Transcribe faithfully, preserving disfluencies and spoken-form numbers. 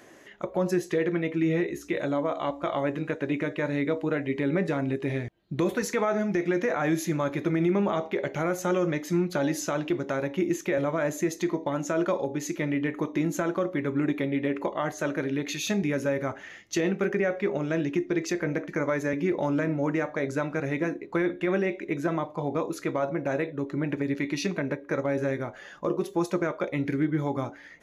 अब कौन से स्टेट में निकली है, इसके अलावा आपका आवेदन का तरीका क्या रहेगा, पूरा डिटेल में जान लेते हैं दोस्तों। इसके बाद में हम देख लेते हैं आयु सीमा के। तो मिनिमम आपके अठारह साल और मैक्सिमम चालीस साल की बता रखी। इसके अलावा एस सी एस टी को पाँच साल का, ओबीसी कैंडिडेट को तीन साल का और पीडब्ल्यूडी कैंडिडेट को आठ साल का रिलैक्सेशन दिया जाएगा। चयन प्रक्रिया आपकी ऑनलाइन लिखित परीक्षा कंडक्ट करवाई जाएगी। ऑनलाइन मोड ही आपका एग्जाम का रहेगा, केवल एक एग्जाम आपका होगा, उसके बाद में डायरेक्ट डॉक्यूमेंट वेरिफिकेशन कंडक्ट करवाया जाएगा और कुछ पोस्टों पर आपका इंटरव्यू भी होगा।